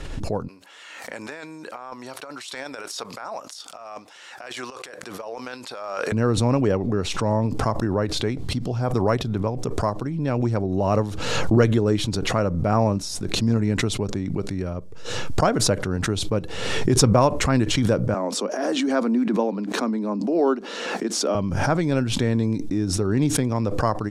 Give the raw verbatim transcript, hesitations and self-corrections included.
important. And then um, you have to understand that it's a balance. Um, as you look at development uh, in Arizona, we have, we're a strong property right state. People have the right to develop the property. Now we have a lot of regulations that try to balance the community interest with the with the uh, private sector interest, but it's about trying to achieve that balance. So as you have a new development coming on board, it's um, having an understanding: is there anything on the property